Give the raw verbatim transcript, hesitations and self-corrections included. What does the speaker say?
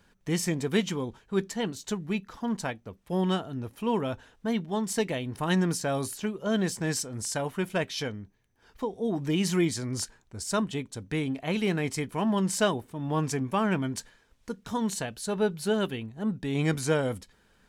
This individual who attempts to recontact the fauna and the flora may once again find themselves through earnestness and self-reflection. For all these reasons, the subject of being alienated from oneself and one's environment, the concepts of observing and being observed,